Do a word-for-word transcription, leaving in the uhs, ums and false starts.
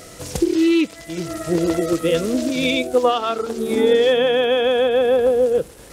скрипки, бубен и кларнет.